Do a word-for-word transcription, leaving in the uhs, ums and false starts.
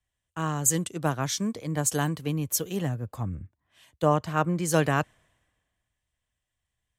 A. sind überraschend in das Land Venezuela gekommen. Dort haben die Soldaten